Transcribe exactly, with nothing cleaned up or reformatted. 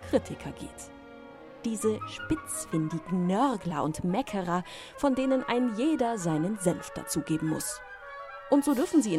Kritiker geht. Diese spitzfindigen Nörgler und Meckerer, von denen ein jeder seinen Senf dazugeben muss. Und so dürfen sie in